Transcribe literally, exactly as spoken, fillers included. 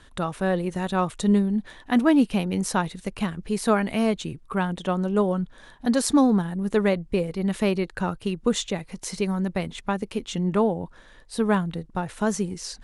off early that afternoon, and when he came in sight of the camp he saw an air jeep grounded on the lawn, and a small man with a red beard in a faded khaki bush jacket sitting on the bench by the kitchen door, surrounded by fuzzies.